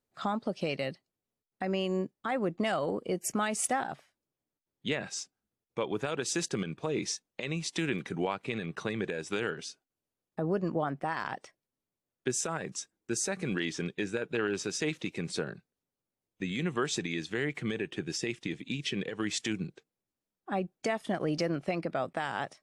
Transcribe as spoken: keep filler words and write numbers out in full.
complicated. I mean, I would know. It's my stuff. Yes, but without a system in place, any student could walk in and claim it as theirs. I wouldn't want that. Besides, the second reason is that there is a safety concern. The university is very committed to the safety of each and every student. I definitely didn't think about that.